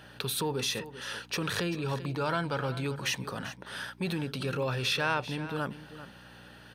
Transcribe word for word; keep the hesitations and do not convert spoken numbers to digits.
تا صبح بشه، چون خیلی ها بیدارن و رادیو گوش میکنن. میدونید دیگه راه شب، نمیدونم